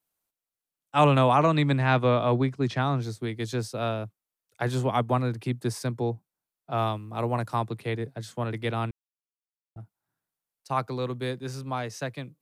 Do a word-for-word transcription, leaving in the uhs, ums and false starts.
I don't know. I don't even have a, a weekly challenge this week. It's just uh, I just I wanted to keep this simple. Um, I don't want to complicate it. I just wanted to get on, talk a little bit. This is my second